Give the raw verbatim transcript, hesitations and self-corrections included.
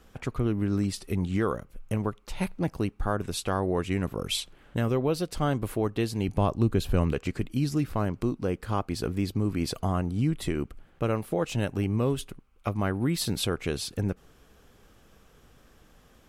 theatrically released in Europe and were technically part of the Star Wars universe. Now, there was a time before Disney bought Lucasfilm that you could easily find bootleg copies of these movies on YouTube, but unfortunately, most of my recent searches in the